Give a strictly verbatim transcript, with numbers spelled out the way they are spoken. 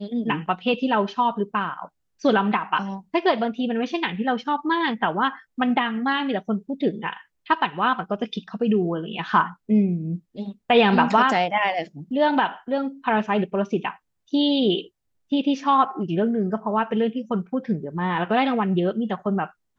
อืหนังประมเภทที่เราชอบหรือเปล่าส่วนลำดับอ๋ออะถ้าเกิดบางทีมันไม่ใช่หนังที่เราชอบมากแต่ว่ามันดังมากมีแต่คนพูดถึงอะถ้าปันว่ามันก็จะคลิกเข้าไปดูอะไรอย่างเงี้ยค่ะอืมอืมแต่อย่างแบบว่าอืมเข้าใจได้เลยค่ะเรื่องแบบเรื่องพาราไซต์หรือปรสิตอะที่ที่ที่ชอบอีกเรื่องหนึ่งก็เพราะว่าเป็นเรื่องที่คนพูดถึงเยอะมากแล้วก็ได้รางวัลเยอะมีแต่คนแบบ